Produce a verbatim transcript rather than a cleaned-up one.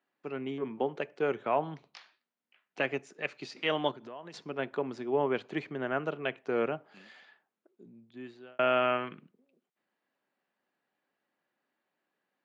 voor een nieuwe Bond-acteur gaan, dat het even helemaal gedaan is, maar dan komen ze gewoon weer terug met een andere acteur. Hè. Mm. Dus... Uh,